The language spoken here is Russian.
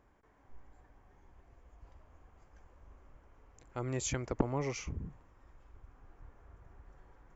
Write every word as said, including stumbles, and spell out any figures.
а мне с чем то поможешь